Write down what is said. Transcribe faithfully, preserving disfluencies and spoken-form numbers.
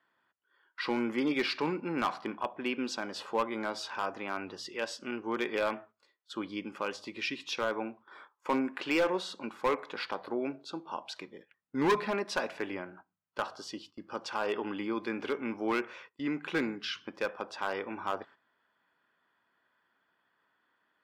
Schon wenige Stunden nach dem Ableben seines Vorgängers Hadrian der Erste. wurde er, so jedenfalls die Geschichtsschreibung, von Klerus und Volk der Stadt Rom zum Papst gewählt. Nur keine Zeit verlieren, dachte sich die Partei um Leo den Dritten wohl, die im Clinch mit der Partei um Hadrian